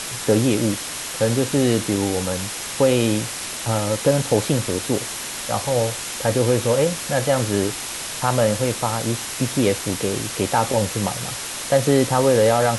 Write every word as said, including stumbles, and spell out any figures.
的业务，可能就是比如我们会呃跟投信合作，然后他就会说，哎，那这样子他们会发 E T F 给给大众去买嘛，但是他为了要让